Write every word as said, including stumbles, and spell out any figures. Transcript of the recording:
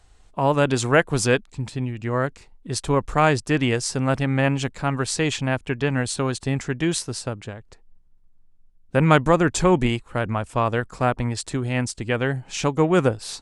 All that is requisite, continued Yorick, is to apprise Didius and let him manage a conversation after dinner so as to introduce the subject. Then my brother Toby, cried my father, clapping his two hands together, shall go with us.